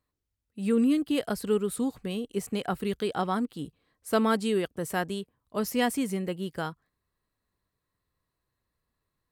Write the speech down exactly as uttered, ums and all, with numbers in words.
union کے اثر و رسوخ میں اس نے افریقی عوام کی سماجی و اقتصادی اور سیاسی زندگی کا